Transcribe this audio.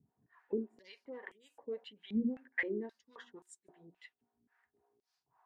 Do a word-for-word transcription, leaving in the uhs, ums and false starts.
Und seit der Rekultivierung ein Naturschutzgebiet.